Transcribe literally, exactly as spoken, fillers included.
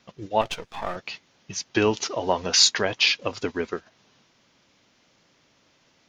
water park is built along a stretch of the river.